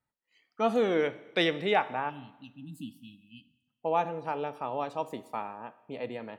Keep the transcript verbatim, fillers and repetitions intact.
ก็คือธีมที่อยากได้อยากเป็นสีฟ้าเพราะว่าทั้งฉันและเขาอะชอบสีฟ้ามีไอเดียไหม